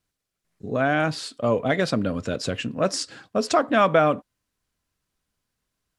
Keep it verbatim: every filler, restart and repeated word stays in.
Last, oh, I guess I'm done with that section. Let's let's talk now about